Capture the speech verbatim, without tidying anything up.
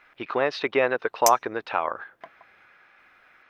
He glanced again at the clock in the tower.